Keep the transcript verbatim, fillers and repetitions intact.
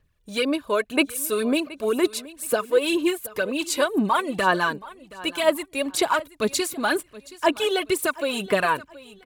ییٚمہ ہوٹلٕکۍ سومنگ پولٕچ صفٲیی ہنٛز کٔمی چھےٚ من ڈالان تکیاز تم چھ اتھ پٔچھس منٛز اکی لٹہِ صفٲیی کران۔